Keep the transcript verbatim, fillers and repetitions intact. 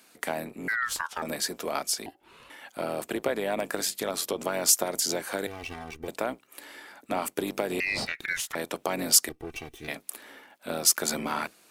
v situácii. V prípade Jána Krstiteľa sú to dvaja starci Zachariáš a Alžbeta, no a v prípade je to panenské počatie skrze Máriu.